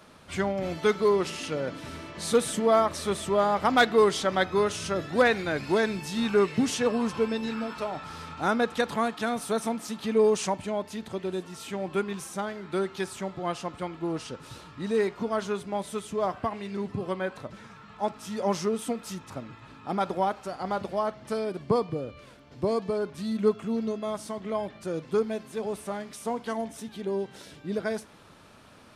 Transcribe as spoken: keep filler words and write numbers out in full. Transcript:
De gauche, ce soir, ce soir, à ma gauche, à ma gauche, Gwen, Gwen dit le boucher rouge de Ménilmontant, un mètre quatre-vingt-quinze, soixante-six kilos, champion en titre de l'édition deux mille cinq de Questions pour un champion de gauche. Il est courageusement ce soir parmi nous pour remettre en, ti- en jeu son titre. À ma droite, à ma droite, Bob. Bob dit le clown aux mains sanglantes, deux mètres zéro cinq, cent quarante-six kilos. Il reste